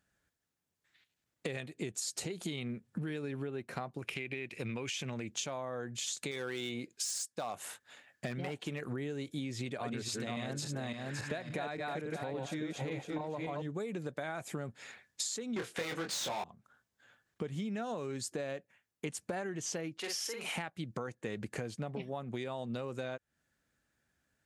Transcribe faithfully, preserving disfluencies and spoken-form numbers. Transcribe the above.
And it's taking really, really complicated, emotionally charged, scary stuff and yeah. making it really easy to understand. understand. That guy, guy could have told you, hey, Paula, on your way to the bathroom, sing your favorite song. But he knows that it's better to say, just sing happy birthday, because number one, we all know that.